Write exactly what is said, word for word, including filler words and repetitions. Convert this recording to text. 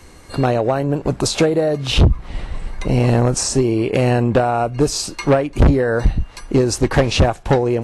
my alignment with the straight edge. And let's see, and uh, this right here is the crankshaft pulley.